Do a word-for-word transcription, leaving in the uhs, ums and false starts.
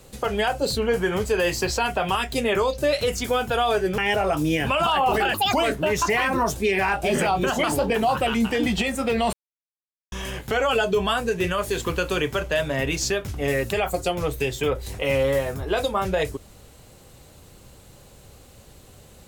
Risparmiato sulle denunce dai sessanta macchine rotte e cinquantanove denunce. Ma era la mia. Ma no, que- que- mi si erano spiegati. Esatto, questo denota l'intelligenza del nostro. Però la domanda dei nostri ascoltatori per te, Maris, eh, te la facciamo lo stesso. Eh, la domanda è